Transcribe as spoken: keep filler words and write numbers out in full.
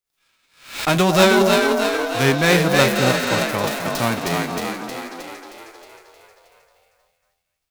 And although they may have left that podcast for the time being,